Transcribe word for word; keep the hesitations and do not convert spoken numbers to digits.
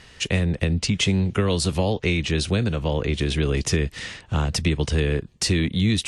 and and teaching girls of all ages, women of all ages, really, to uh, to be able to to use